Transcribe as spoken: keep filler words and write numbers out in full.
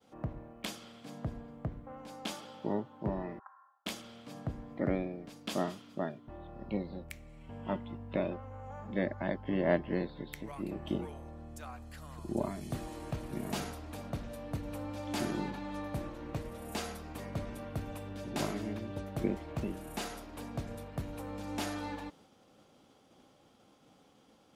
four, four, three, five, five. So this is how to type the I P address of C V again. One, nine, two, one, fifty.